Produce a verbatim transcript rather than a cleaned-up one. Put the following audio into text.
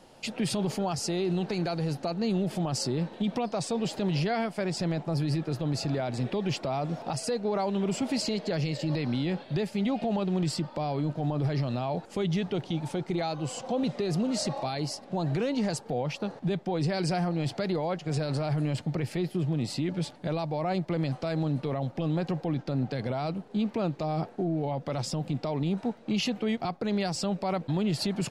Instituição do Fumacê não tem dado resultado nenhum, Fumacê. Implantação do sistema de georreferenciamento nas visitas domiciliares em todo o estado. Assegurar o número suficiente de agentes de endemia. Definir o comando municipal e o comando regional. Foi dito aqui que foi criados comitês municipais com uma grande resposta. Depois, realizar reuniões periódicas, realizar reuniões com prefeitos dos municípios. Elaborar, implementar e monitorar um plano metropolitano integrado. Implantar o, a Operação Quintal Limpo. Instituir a premiação para municípios